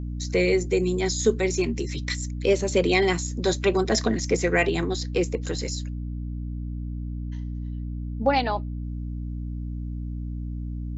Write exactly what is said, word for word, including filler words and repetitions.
ustedes de niñas súper científicas. Esas serían las dos preguntas con las que cerraríamos este proceso. Bueno,